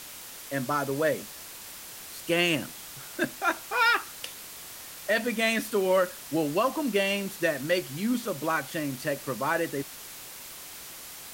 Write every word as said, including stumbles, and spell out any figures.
And by the way, scams. Epic Games Store will welcome games that make use of blockchain tech provided they